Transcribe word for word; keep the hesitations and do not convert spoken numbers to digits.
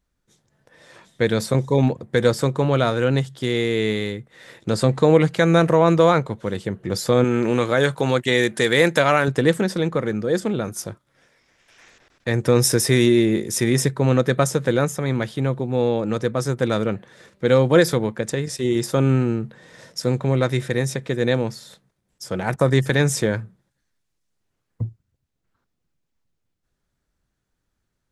Pero son como, pero son como ladrones que no son como los que andan robando bancos, por ejemplo. Son unos gallos como que te ven, te agarran el teléfono y salen corriendo. Es un lanza. Entonces, si, si dices como no te pases de lanza, me imagino como no te pases de ladrón. Pero por eso, pues, ¿cachai? Si son, son como las diferencias que tenemos. Son hartas diferencias.